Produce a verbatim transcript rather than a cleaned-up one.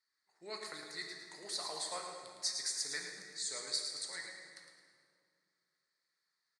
hohe Qualität, große Auswahl und exzellenten Service überzeugen.